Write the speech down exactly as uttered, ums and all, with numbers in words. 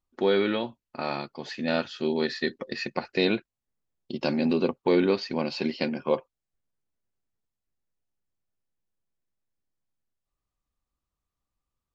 pueblo a cocinar su, ese, ese pastel y también de otros pueblos y bueno, se elige el mejor.